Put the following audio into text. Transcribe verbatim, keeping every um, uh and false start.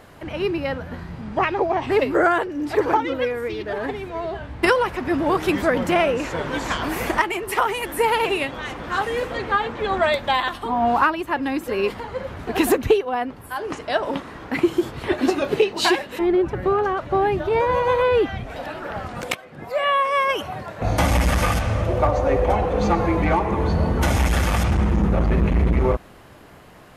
And Amy ran away. They've run to Wembley Arena. Anymore. I feel like I've been walking for a day. You can. An entire day. How do you think I feel right now? Oh, Ali's had no sleep because the Pete went. Ali's ill. The Pete went. Turn into Fall Out Boy. Yay! Yay! Because they point to something beyond themselves. Does it keep you up?